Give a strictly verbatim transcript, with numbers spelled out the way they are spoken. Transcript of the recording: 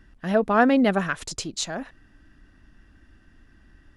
I hope I may never have to teach her.